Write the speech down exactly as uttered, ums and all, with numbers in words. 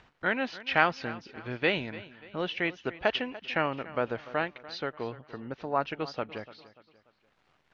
Ernest Chausson's Vivian illustrates the penchant shown by the Franc circle for mythological subjects.